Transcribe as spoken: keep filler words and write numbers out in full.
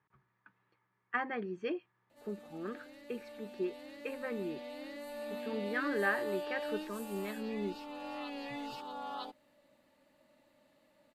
Analyser, comprendre, expliquer, évaluer, ce sont bien là les quatre temps d'une herméneutique.